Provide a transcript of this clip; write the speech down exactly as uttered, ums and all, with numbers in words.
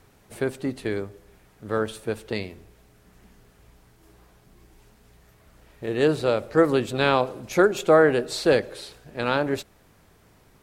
fifty-two, verse fifteen. It is a privilege. Now, church started at six, and I understand